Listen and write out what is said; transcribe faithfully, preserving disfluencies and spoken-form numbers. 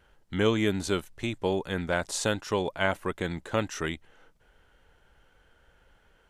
Millions of people in that Central African country